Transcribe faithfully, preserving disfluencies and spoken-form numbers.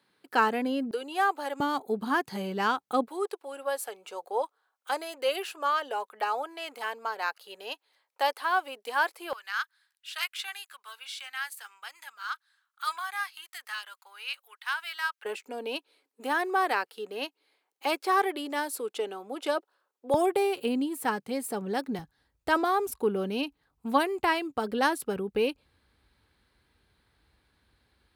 કારણે દુનિયાભરમાં ઊભા થયેલા અભૂતપૂર્વ સંજોગો અને દેશમાં લૉકડાઉનને ધ્યાનમાં રાખીને તથા વિદ્યાર્થીઓના શૈક્ષણિક ભવિષ્યના સંબંધમાં અમારા હિતધારકોએ ઉઠાવેલા પ્રશ્નોને ધ્યાનમાં રાખીને એચઆરડીના સૂચનો મુજબ બોર્ડે એની સાથે સંલગ્ન તમામ સ્કૂલોને વન ટાઇમ પગલાં સ્વરૂપે